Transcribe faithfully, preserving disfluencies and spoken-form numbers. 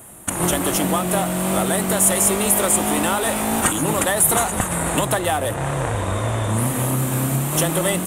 centocinquanta, rallenta, sei sinistra sul finale, in uno destra, non tagliare. centoventi.